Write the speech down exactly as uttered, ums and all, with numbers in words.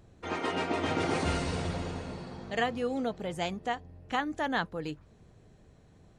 Radio uno presenta Canta Napoli.